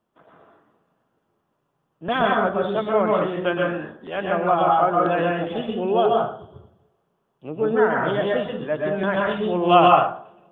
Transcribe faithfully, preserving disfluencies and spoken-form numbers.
نعم قد يسمعون حزبا لأن الله قال أولئك حزب الله، نقول نعم هي حزب لكنها حزب الله.